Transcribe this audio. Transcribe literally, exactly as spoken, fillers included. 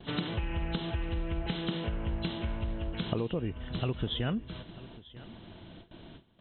Hallo Tori. Hallo Christian.